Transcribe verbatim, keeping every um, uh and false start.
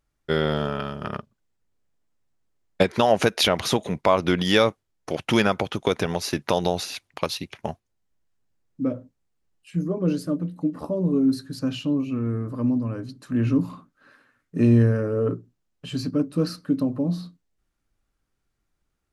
Euh, Maintenant, en fait, j'ai l'impression qu'on parle de l'I A pour tout et n'importe quoi, tellement c'est tendance pratiquement. Bah, tu vois, moi j'essaie un peu de comprendre euh, ce que ça change euh, vraiment dans la vie de tous les jours. Et euh, je sais pas toi ce que t'en penses.